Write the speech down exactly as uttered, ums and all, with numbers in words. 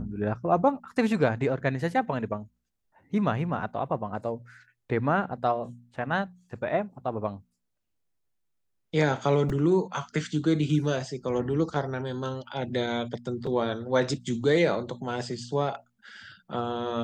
Alhamdulillah. Kalau abang aktif juga di organisasi apa nih bang? Hima, Hima atau apa bang? Atau Dema atau Senat, D P M atau apa bang? Ya, kalau dulu aktif juga di Hima sih. Kalau dulu karena memang ada ketentuan wajib juga ya untuk mahasiswa eh,